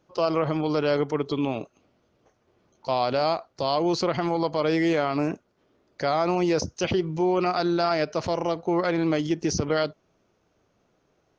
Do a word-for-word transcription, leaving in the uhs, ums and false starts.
താൽ റഹിമഹുള്ള രേഖപ്പെടുത്തുന്നു, ഖാല താവൂസ് റഹിമഹുള്ള പറയുകയാണ്, കാനു യസ്തഹിബ്ബൂന അല്ലാ യതഫറഖു അനിൽ മയ്യിത്തി സബഅ